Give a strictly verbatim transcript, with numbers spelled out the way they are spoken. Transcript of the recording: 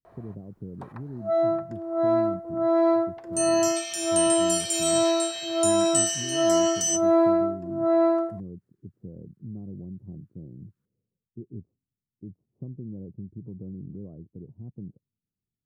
put it out there, but really just you know, it's it's a not a one-time thing. It, it's it's something that I think people don't even realize, but it happens